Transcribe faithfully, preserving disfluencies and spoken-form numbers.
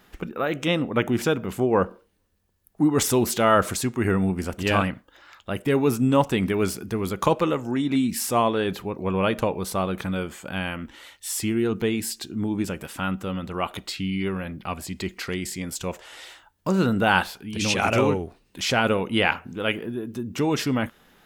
But again, like we've said it before, we were so starved for superhero movies at the yeah. time. Like there was nothing. There was there was a couple of really solid, what what I thought was solid kind of um, serial based movies like The Phantom and The Rocketeer and obviously Dick Tracy and stuff. Other than that, you the know, Shadow, the, Joel, the Shadow, yeah, like the, the Joel Schumacher